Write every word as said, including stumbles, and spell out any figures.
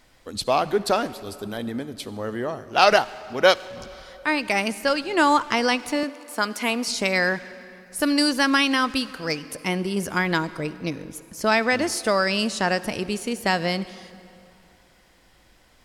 And Spa, good times. Less than ninety minutes from wherever you are. Lauda, what up? All right, guys. So, you know, I like to sometimes share some news that might not be great, and these are not great news. So I read a story, shout out to A B C seven.